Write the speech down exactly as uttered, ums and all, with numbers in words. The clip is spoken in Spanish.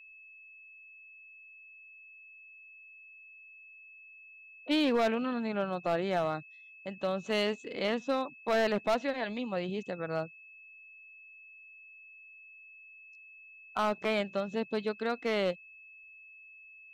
Sí, igual uno no ni lo notaría, va. Entonces, eso, pues el espacio es el mismo, dijiste, ¿verdad? Ah, ok, entonces, pues yo creo que